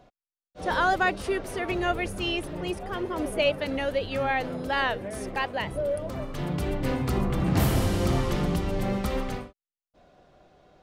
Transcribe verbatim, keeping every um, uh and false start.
To all of our troops serving overseas, please come home safe and know that you are loved. God bless.